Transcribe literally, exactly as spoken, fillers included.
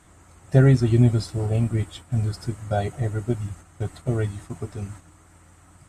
There is a universal language understood by everybody, but already forgotten.